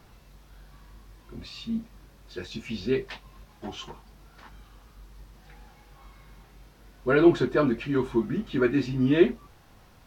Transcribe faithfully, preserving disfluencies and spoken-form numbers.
Comme si ça suffisait en soi. Voilà donc ce terme de cryophobie qui va désigner